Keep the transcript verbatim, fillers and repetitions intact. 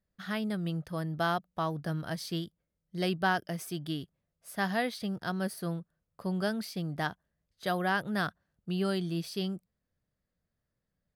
ꯍꯥꯏꯅ ꯃꯤꯡꯊꯣꯟꯕ ꯄꯥꯎꯗꯝ ꯑꯁꯤ ꯂꯩꯕꯥꯛ ꯑꯁꯤꯒꯤ ꯁꯍꯔꯁꯤꯡ ꯑꯃꯁꯨꯡ ꯈꯨꯡꯒꯪꯁꯤꯡꯗ ꯆꯥꯎꯔꯥꯛꯅ ꯃꯤꯑꯣꯏ ꯂꯤꯁꯤꯡ